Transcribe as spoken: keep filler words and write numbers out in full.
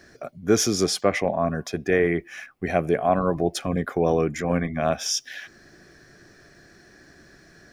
This is a special honor. Today, we have the Honorable Tony Coelho joining us.